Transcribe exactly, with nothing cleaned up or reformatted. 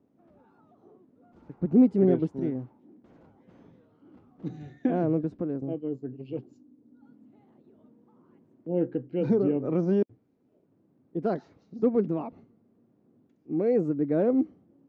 Так поднимите меня быстрее. А, ну бесполезно. Надо загружаться. Ой, капец, дьявол. Итак, дубль два. Мы забегаем.